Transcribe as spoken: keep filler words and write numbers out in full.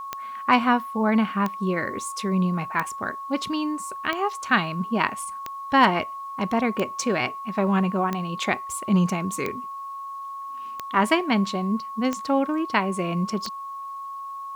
I have four and a half years to renew my passport, which means I have time, yes, but I better get to it if I want to go on any trips anytime soon. As I mentioned, this totally ties into